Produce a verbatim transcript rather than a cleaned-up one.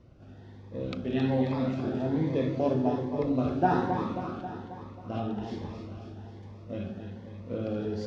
Eh, veniamo veramente bombardanti da pubblicità. Eh, eh,